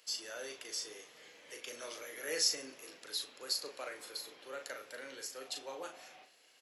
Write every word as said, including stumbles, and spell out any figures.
necesidad de que, se, de que nos regresen el presupuesto para infraestructura carretera en el estado de Chihuahua,